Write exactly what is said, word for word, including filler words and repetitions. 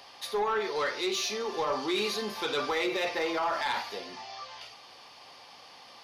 story or issue or reason for the way that they are acting.